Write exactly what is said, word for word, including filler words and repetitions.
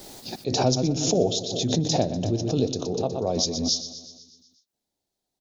It has been forced to contend with political uprisings.